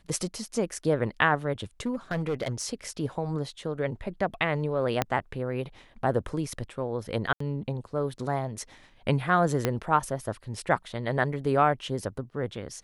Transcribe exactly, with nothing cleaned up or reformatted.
The statistics give an average of two hundred sixty homeless children picked up annually at that period by the police patrols in unenclosed lands, in houses in process of construction, and under the arches of the bridges.